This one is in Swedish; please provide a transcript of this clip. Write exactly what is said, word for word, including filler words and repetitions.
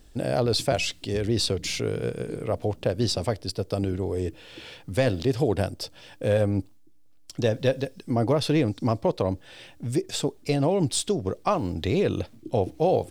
En alldeles färsk researchrapport här visar faktiskt detta nu då är väldigt hårdhänt. Um, det, det, det, man går alltså runt, man pratar om så enormt stor andel av